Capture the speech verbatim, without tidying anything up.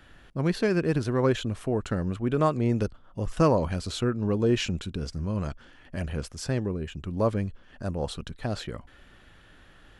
When we say that it is a relation of four terms, we do not mean that Othello has a certain relation to Desdemona, and has the same relation to Loving and also to Cassio.